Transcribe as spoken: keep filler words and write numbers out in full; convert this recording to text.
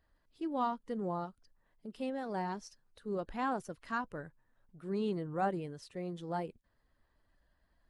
He walked and walked, and came at last to a palace of copper, green and ruddy in the strange light.